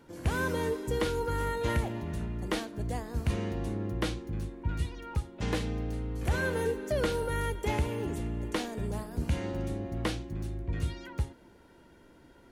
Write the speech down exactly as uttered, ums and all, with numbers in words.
Come into my life and knock me down. Come into my days and turn around.